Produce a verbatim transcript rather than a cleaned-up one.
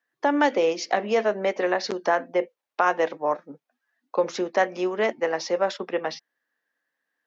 Tanmateix, havia d'admetre la ciutat de Paderborn com ciutat lliure de la seva supremacia.